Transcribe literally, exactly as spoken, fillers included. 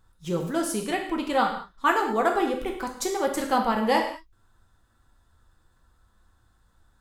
எவ்ளோ சிகரெட் பிடிக்கிறான், ஆனா உடம்ப எப்படி கச்சுன்னு வச்சிருக்கான் பாருங்க.